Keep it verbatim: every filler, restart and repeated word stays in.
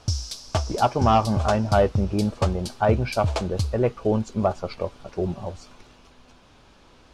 Die atomaren Einheiten gehen von den Eigenschaften des Elektrons im Wasserstoffatom aus.